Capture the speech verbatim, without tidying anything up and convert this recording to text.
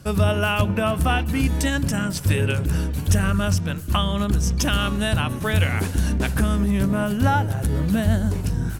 If I logged off, I'd be ten times fitter. The time I spend on them is time that I fritter. Now come hear my la-la lament.